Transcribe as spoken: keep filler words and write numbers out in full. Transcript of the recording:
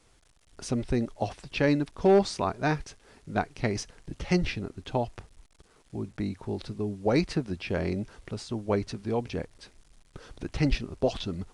something off the chain, of course, like that, in that case the tension at the top would be equal to the weight of the chain plus the weight of the object. The tension at the bottom